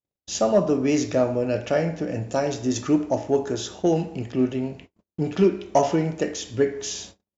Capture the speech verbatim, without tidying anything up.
Some of the ways government are trying to entice this group of workers home including include offering tax breaks